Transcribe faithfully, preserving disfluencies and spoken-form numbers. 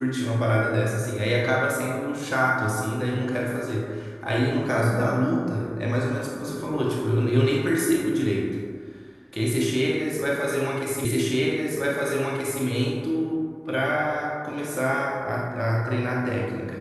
Curtir uma parada dessa, assim, aí acaba sendo chato, assim, daí eu não quero fazer. Aí no caso da luta, é mais ou menos o que você falou, tipo, eu eu nem percebo direito. Que aí você chega, você vai fazer um aquecimento, você chega, você vai fazer um aquecimento pra começar a a treinar a técnica.